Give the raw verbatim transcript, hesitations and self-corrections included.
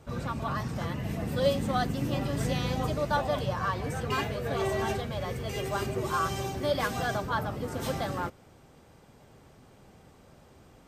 录上播安全，所以说今天就先记录到这里啊。有喜欢翡翠、喜欢真美的，记得点关注啊。那两个的话，咱们就先不等了。